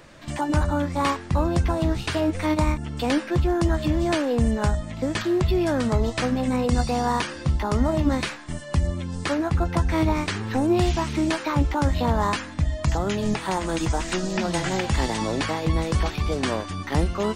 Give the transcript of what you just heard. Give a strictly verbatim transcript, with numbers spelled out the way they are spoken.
その方が多いという視点から、キャンプ場の従業員の通勤需要も見込めないのでは、と思います。このことから、ソネーバスの担当者は、島民はあまりバスに乗らないから問題ないとしても、観光